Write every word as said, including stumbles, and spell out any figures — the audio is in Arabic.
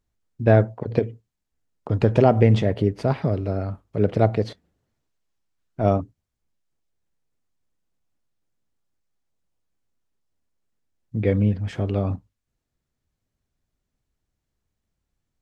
ده كنت كنت بتلعب بنش اكيد صح ولا ولا بتلعب كتف؟ اه. جميل ما شاء الله.